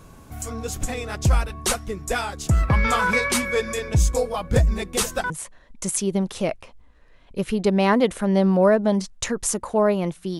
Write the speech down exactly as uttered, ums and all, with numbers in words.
From this pain I try to duck and dodge. I'm out here even in the school, I betting against the to see them kick. If he demanded from them moribund terpsichorean feet,